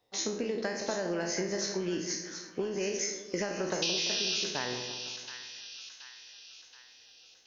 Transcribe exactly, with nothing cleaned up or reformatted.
Són pilotats per adolescents escollits. Un d'ells és el protagonista principal.